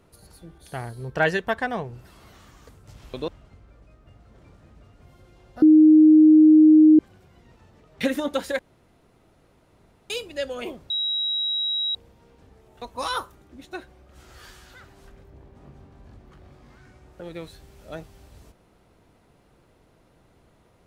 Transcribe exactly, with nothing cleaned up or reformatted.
Tá, não traz ele pra cá, não. Ele não tá acertando. Ih, demônio! Socorro! O bicho tá... Ai, meu Deus. Ai.